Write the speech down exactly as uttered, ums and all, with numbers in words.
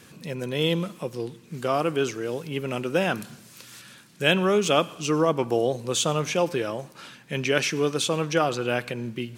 in the name of the God of Israel, even unto them. Then rose up Zerubbabel the son of Shealtiel, and Jeshua the son of Jozadak, and be,